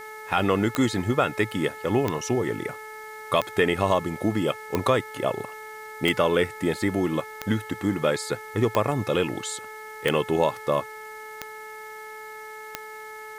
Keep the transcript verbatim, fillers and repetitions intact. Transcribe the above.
Hän on nykyisin hyvän tekijä ja luonnonsuojelija. Kapteeni Hahabin kuvia on kaikkialla. Niitä on lehtien sivuilla, lyhtypylväissä ja jopa rantaleluissa. Eno tuhahtaa.